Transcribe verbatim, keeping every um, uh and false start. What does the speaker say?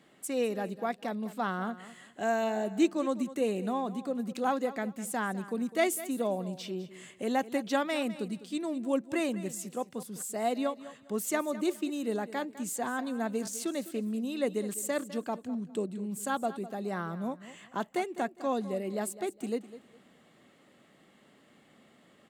sera di qualche anno fa, eh, dicono di te, no? Dicono di Claudia Cantisani, con i testi ironici e l'atteggiamento di chi non vuol prendersi troppo sul serio, possiamo definire la Cantisani una versione femminile del Sergio Caputo di Un sabato italiano, attenta a cogliere gli aspetti le-